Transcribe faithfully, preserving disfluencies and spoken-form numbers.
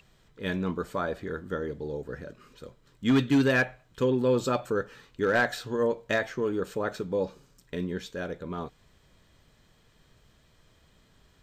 and number five here, variable overhead. So you would do that, total those up for your actual, actual, your flexible, and your static amount.